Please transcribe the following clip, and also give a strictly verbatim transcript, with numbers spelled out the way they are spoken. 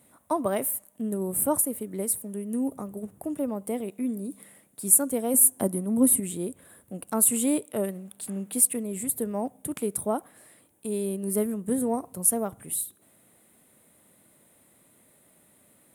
En bref, nos forces et faiblesses font de nous un groupe complémentaire et uni qui s'intéresse à de nombreux sujets. Donc un sujet euh, qui nous questionnait justement toutes les trois et nous avions besoin d'en savoir plus.